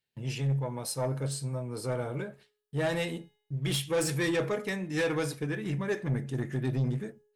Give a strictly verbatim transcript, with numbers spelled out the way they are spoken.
hijyenik olmaz, sağlık açısından da zararlı. Yani bir vazifeyi yaparken diğer vazifeleri ihmal etmemek gerekiyor dediğin gibi.